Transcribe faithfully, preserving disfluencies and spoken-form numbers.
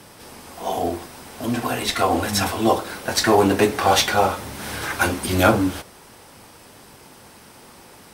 Oh, wonder where he's going. Let's have a look. Let's go in the big posh car. And you know,